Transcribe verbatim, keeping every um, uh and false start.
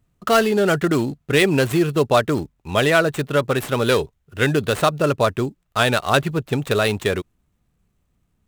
సమకాలీన నటుడు ప్రేమ్ నజీర్తో పాటు మలయాళ చిత్ర పరిశ్రమలో రెండు దశాబ్దాల పాటు ఆయన ఆధిపత్యం చెలాయించారు.